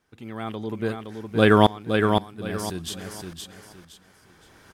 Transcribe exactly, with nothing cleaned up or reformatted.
Looking around a little bit, around a little bit later on, later on the message. message.